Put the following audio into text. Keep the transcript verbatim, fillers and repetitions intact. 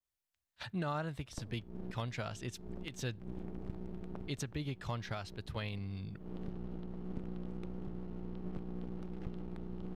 No, I don't think it's a big contrast. It's it's a it's a bigger contrast between